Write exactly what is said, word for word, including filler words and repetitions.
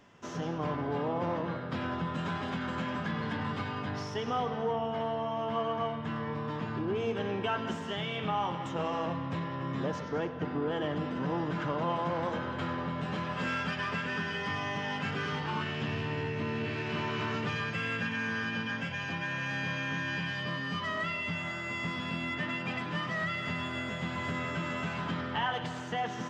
Same old war, same old war. You even got the same old talk. Let's break the bread and pull the cord. Alex says